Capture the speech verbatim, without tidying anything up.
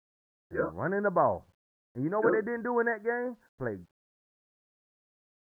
Yep. Running the ball. And you know what yep. they didn't do in that game? Play